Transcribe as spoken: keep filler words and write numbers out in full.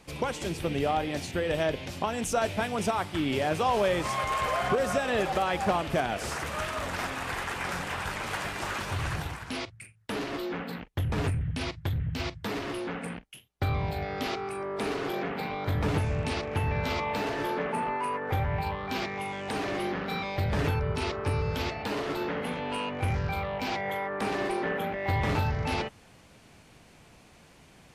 Questions from the audience straight ahead on Inside Penguins Hockey, as always, presented by Comcast.